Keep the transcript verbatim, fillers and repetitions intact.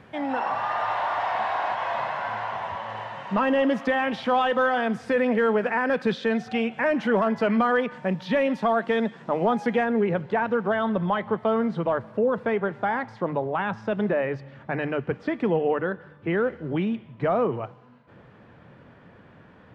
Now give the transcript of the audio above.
My name is Dan Schreiber. I am sitting here with Anna Ptaszynski, Andrew Hunter-Murray, and James Harkin. And once again, we have gathered round the microphones with our four favorite facts from the last seven days. And in no particular order, here we go.